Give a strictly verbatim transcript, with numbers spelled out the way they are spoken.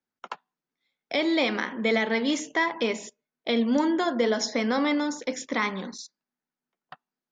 El lema de la revista es "El mundo de los fenómenos extraños".